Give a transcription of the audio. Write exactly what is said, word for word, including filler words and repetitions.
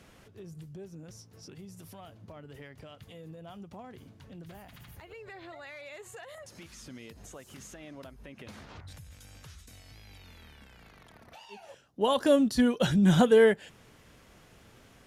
is the business, so he's the front part of the haircut, and then I'm the party in the back. I think they're hilarious. It speaks to me. It's like he's saying what I'm thinking. Welcome to another